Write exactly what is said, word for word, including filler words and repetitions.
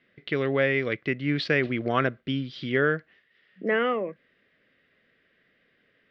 particular way? Like, did you say we want to be here? No.